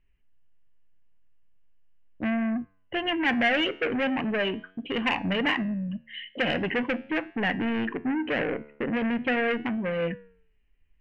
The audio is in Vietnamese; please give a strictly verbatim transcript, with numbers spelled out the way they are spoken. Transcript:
Ừ. Thế nhưng mà đấy tự nhiên mọi người, chị hỏi mấy bạn kể về cái hôm trước là đi cũng kiểu tự nhiên đi chơi xong rồi